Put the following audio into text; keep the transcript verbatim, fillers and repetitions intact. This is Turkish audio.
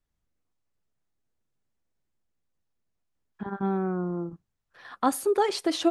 Ha. Aslında işte